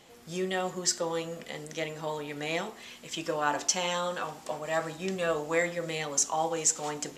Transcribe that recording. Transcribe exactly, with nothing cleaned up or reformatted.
You know who's going and getting hold of your mail. If you go out of town or, or whatever, you know where your mail is always going to